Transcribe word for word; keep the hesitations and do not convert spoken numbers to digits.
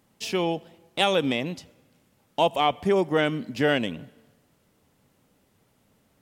essential element of our pilgrim journey.